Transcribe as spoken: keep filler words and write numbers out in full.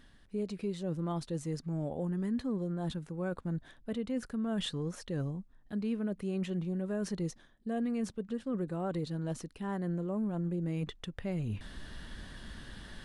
The education of the masters is more ornamental than that of the workman, but it is commercial still, and even at the ancient universities, learning is but little regarded unless it can in the long run be made to pay.